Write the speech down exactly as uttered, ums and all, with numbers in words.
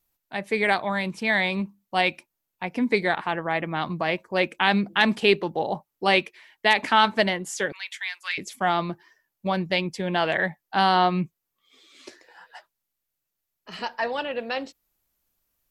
I figured out orienteering. Like, I can figure out how to ride a mountain bike. Like, I'm, I'm capable. Like, that confidence certainly translates from one thing to another. Um, I wanted to mention